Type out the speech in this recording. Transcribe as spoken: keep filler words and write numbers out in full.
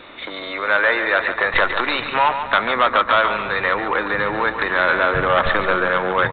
y una ley de asistencia al turismo. También va a tratar un D N U, el D N U este y la, la derogación del D N U.